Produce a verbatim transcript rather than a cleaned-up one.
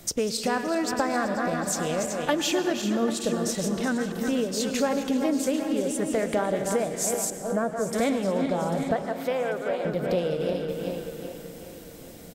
Space Travelers, Bionic Bants here. I'm sure that most of us have encountered theists who try to convince atheists that their God exists. Not just any old God, but a fair brand of deity.